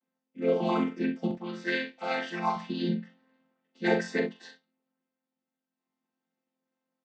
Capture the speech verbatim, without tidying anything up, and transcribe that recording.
Le rôle est proposé à Gérard Philippe, qui accepte.